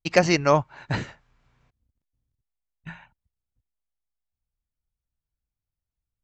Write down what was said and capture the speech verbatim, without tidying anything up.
Y casi no.